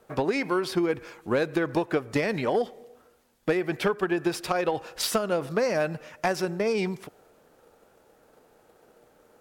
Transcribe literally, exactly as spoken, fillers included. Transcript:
believers who had read their book of Daniel may have interpreted this title, Son of Man, as a name for